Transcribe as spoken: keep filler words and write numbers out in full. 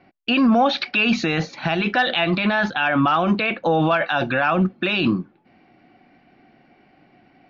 In most cases, helical antennas are mounted over a ground plane.